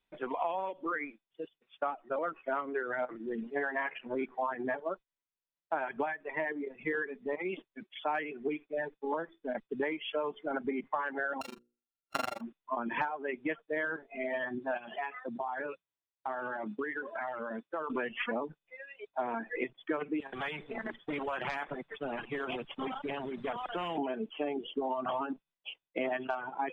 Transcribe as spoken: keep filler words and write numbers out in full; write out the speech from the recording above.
of all breeds. This is Scott Miller, founder of the International Equine Network. Uh, glad to have you here today. It's an exciting weekend for us. Uh, today's show is going to be primarily um, on how they get there and uh, at the bio, our uh, breeder, our uh, thoroughbred show. Uh, it's going to be amazing to see what happens uh, here this weekend. We've got so many things going on. And uh, I